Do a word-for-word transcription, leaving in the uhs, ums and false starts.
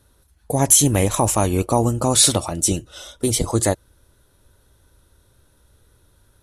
瓜基酶好发于高温高湿的环境，并且会在